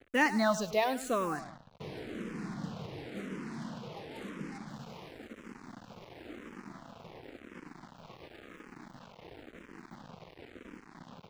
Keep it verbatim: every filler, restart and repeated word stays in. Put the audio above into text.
That nails it down solid.